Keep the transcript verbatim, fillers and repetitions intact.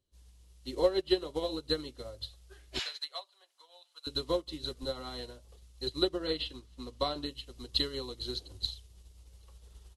the origin of all the demigods, because the ultimate goal for the devotees of Narayana is liberation from the bondage of material existence.